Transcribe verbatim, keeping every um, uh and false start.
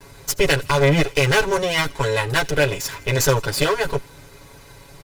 aspiran a vivir en armonía con la naturaleza. En esta ocasión me acompaña